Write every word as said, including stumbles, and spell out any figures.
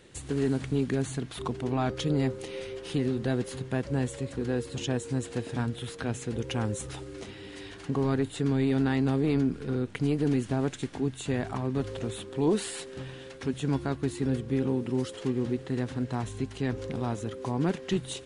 Stavljena knjiga Srpsko povlačenje hiljadu devetsto petnaeste do hiljadu devetsto šesnaeste. Francuska svedočanstvo. Govorit ćemo i o najnovijim knjigama izdavačke kuće Albatros plus. Čućemo kako je sinoć bilo u društvu ljubitelja fantastike Lazar Komarčić.